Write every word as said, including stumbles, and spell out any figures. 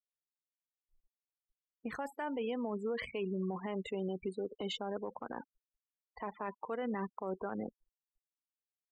میخواستم به یه موضوع خیلی مهم تو این اپیزود اشاره بکنم. تفکر نقادانه.